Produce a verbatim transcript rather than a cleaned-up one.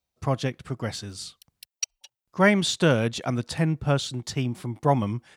project progresses. Graham Sturge and the ten-person team from Bromham